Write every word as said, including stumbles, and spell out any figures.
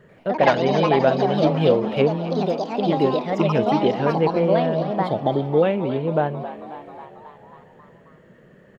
Ơ, cái đó thì mình nghĩ bạn nên tìm hiểu thêm tìm hiểu tìm hiểu chi tiết hơn về cái cái shop bạn định mua ấy. Ví dụ như bạn